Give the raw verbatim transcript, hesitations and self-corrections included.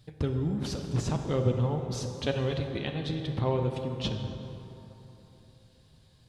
and the roofs of the suburban homes generating the energy to power the future.